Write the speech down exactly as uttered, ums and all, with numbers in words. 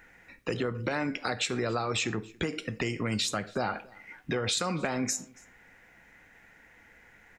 that your bank actually allows you to pick a date range like that. There are some banks